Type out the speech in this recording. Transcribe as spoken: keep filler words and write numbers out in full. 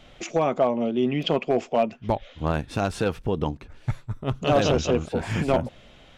Froid encore, là. Les nuits sont trop froides. Bon, ouais, ça ne sève pas donc. Non, ça ne sève pas. Non.